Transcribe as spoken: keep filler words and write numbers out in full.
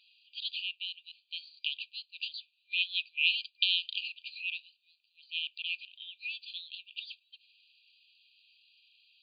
And then I came in with this sketchbook, which is really great, and I haven't tried it with roll cars yet, but I can already tell even just from the